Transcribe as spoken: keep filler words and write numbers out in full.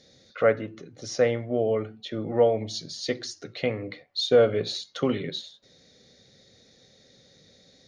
credit the same wall to Rome's sixth king, Servius Tullius.